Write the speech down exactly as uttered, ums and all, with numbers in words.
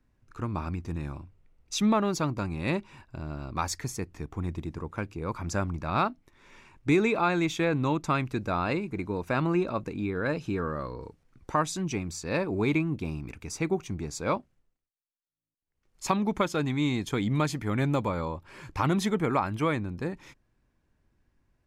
그런 마음이 드네요. 십만 원 상당의 어, 마스크 세트 보내드리도록 할게요. 감사합니다. 빌리 아일리시의 No Time to Die, 그리고 Family of the Year의 Hero, 파슨 제임스의 Waiting Game, 이렇게 세 곡 준비했어요. 삼구팔사 님이 저 입맛이 변했나 봐요. 단 음식을 별로 안 좋아했는데